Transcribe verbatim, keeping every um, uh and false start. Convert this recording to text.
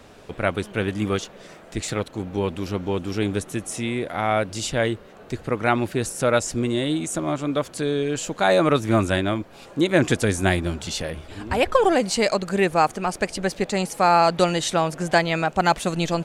Prawo i Sprawiedliwość tych środków było dużo, było dużo inwestycji, a dzisiaj tych programów jest coraz mniej i samorządowcy szukają rozwiązań. No, nie wiem, czy coś znajdą dzisiaj. A jaką rolę dzisiaj odgrywa w tym aspekcie bezpieczeństwa Dolny Śląsk, zdaniem pana przewodniczącego